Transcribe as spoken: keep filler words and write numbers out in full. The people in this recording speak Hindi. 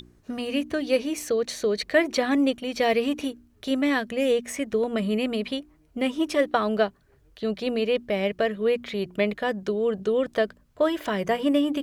मेरी तो यही सोच सोचकर जान निकली जा रही थी कि मैं अगले एक से दो महीने में भी नहीं चल पाऊंगा, क्योंकि मेरे पैर पर हुए ट्रीटमेंट का दूर दूर तक कोई फायदा ही नहीं दिखता।